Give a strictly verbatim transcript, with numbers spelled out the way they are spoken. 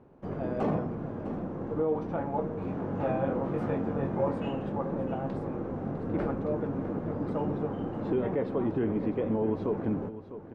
Um, we always try and work, uh, work as effectively as possible, just working in advance and keep on top and improving ourselves. So I guess what you're doing is you're getting all the sort of, all the sort of